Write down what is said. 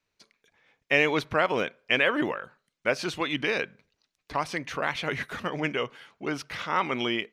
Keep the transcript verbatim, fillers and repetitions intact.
And it was prevalent and everywhere. That's just what you did. Tossing trash out your car window was commonly